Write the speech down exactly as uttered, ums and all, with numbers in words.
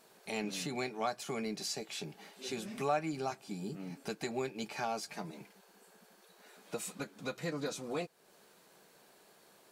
and mm. she went right through an intersection. She was bloody lucky mm. that there weren't any cars coming. The, the, the pedal just went